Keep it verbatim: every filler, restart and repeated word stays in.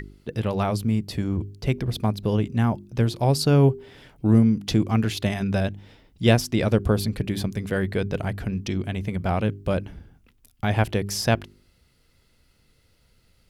It allows me to take the responsibility. Now, there's also room to understand that, yes, the other person could do something very good that I couldn't do anything about it, but I have to accept